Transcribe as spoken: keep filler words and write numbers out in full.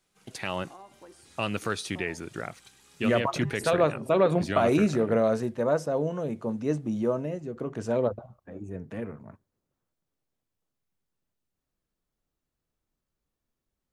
talent on the first two days of the draft. You only have two picks salvas, right now, salvas un país, yo creo. Así te vas a uno y con diez billones, yo creo que salvas un país entero, hermano.